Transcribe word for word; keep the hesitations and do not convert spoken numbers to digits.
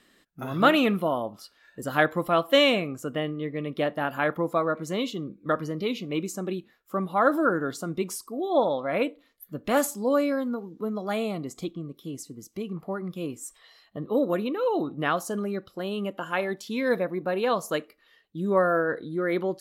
more uh-huh. money involved. There's a higher profile thing. So then you're going to get that higher profile representation, representation. Maybe somebody from Harvard or some big school, right? The best lawyer in the in the land is taking the case for this big important case. And oh, what do you know? Now suddenly you're playing at the higher tier of everybody else. Like you are, you're able